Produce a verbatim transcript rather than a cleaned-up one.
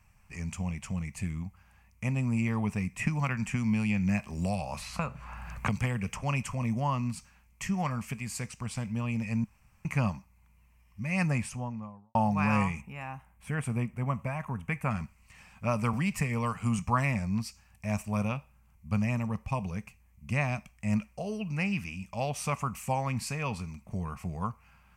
in twenty twenty-two, ending the year with a two hundred two million dollars net loss, oh. compared to twenty twenty-one's two hundred fifty-six percent million in income. Man, they swung the wrong wow. way. Yeah. Seriously, they, they went backwards big time. Uh, the retailer whose brands, Athleta, Banana Republic, Gap, and Old Navy all suffered falling sales in quarter four,